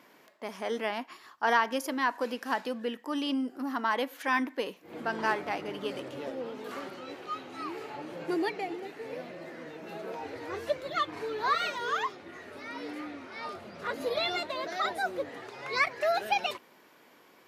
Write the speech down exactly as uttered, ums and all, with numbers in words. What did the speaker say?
टहल रहे हैं। और आगे से मैं आपको दिखाती हूँ, बिल्कुल इन हमारे फ्रंट पे बंगाल टाइगर, ये देखिए। कितना बड़ा है यार, असली में देखा तो यार दूर से देख।